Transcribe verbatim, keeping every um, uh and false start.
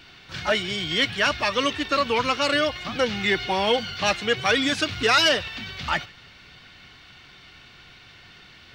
ये क्या पागलों की तरह दौड़ लगा रहे हो? नंगे पांव, हाथ में फाइल, ये सब क्या है?